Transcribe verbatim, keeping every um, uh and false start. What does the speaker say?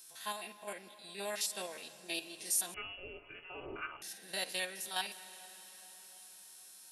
how important your story may be to someone, that there is life